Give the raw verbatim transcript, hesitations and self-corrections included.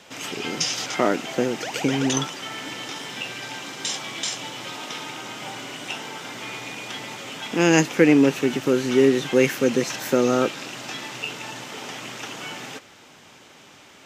It's hard to play with the camera. And that's pretty much what you're supposed to do, just wait for this to fill up.